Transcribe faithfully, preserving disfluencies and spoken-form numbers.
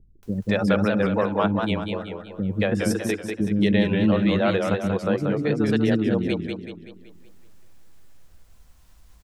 te hace aprender por más tiempo, que a veces se, se, se quieren olvidar esas cosas. Creo que eso sería mi opinión.